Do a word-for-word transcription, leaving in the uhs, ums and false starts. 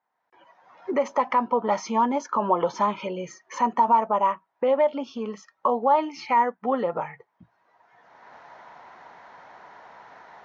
Destacan poblaciones como Los Ángeles, Santa Bárbara, Beverly Hills o Wilshire Boulevard.